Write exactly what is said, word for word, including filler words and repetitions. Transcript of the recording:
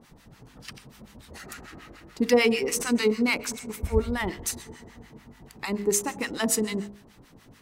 Today is Sunday next before Lent, and the second lesson in